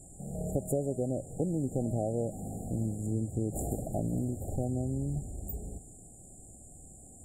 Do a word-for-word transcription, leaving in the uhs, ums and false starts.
Schaut sehr, sehr gerne unten in die Kommentare. Sind wir jetzt hier angekommen.